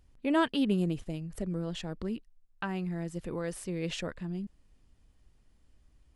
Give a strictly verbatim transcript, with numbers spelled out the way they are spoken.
"You're not eating anything," said Marilla sharply, eyeing her as if it were a serious shortcoming.